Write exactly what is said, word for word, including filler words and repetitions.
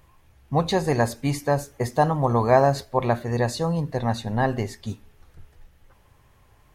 Muchas de las pistas están homologadas por la Federación Internacional de Esquí.